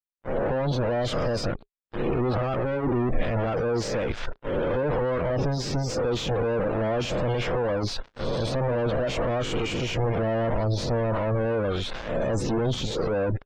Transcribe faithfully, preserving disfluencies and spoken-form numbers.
forms the last crescent. It was not very deep and not very safe. Therefore, Athens' station ordered large Flemish oars, and some of those much larger fishermen dry up on the sand on the oars, as the ancients did,